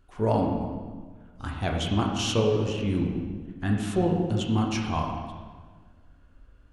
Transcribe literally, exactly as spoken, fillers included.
Wrong. I have as much soul as you, and full as much heart.